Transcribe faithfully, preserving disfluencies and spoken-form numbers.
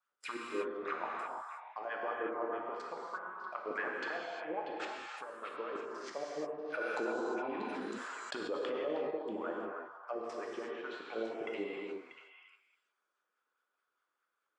Through the drop, I am undergoing the sufferings of an antagonist from the great suffering of glory to the pale light of sagacious old age.